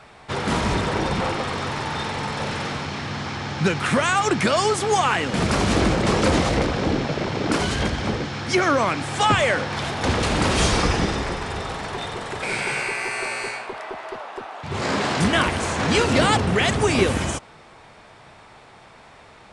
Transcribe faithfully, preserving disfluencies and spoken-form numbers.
The crowd goes wild. You're on fire. Nice, you got red wheels.